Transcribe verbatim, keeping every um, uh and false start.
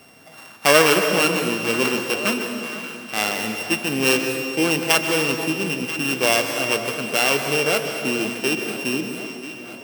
However, this one is a little bit different. Uh, in speaking with fully encapsulating the tubing, you can see that I have different diodes made up to encase the tube.